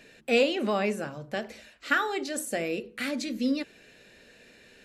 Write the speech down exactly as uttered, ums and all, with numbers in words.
Em voz alta, how would you say adivinha?